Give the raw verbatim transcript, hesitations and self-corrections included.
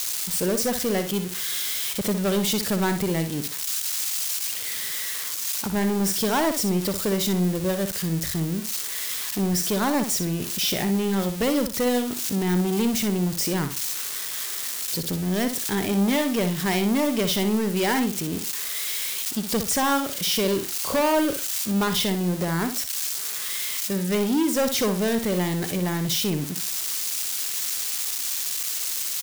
ולא הצלחתי להגיד את הדברים שהתכוונתי להגיד. אבל אני מזכירה לעצמי, תוך כדי שאני מדברת כאן איתכם, אני מזכירה לעצמי שאני הרבה יותר מהמילים שאני מוציאה. זאת אומרת, האנרגיה, האנרגיה שאני מביאה איתי, היא תוצר של כל מה שאני יודעת, והיא זאת שעוברת אל, אל האנשים.